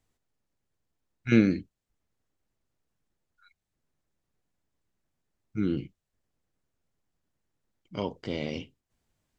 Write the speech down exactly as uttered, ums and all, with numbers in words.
Ừ. Ừ. Ok.